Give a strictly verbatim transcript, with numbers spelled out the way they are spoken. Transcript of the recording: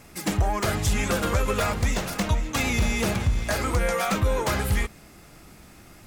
All I chill on a regular beat. Everywhere I go, I feel